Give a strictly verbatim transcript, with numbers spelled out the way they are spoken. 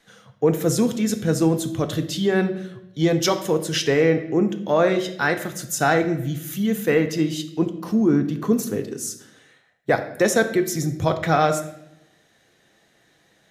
und versucht diese Person zu porträtieren, ihren Job vorzustellen und euch einfach zu zeigen, wie vielfältig und cool die Kunstwelt ist. Ja, deshalb gibt es diesen Podcast.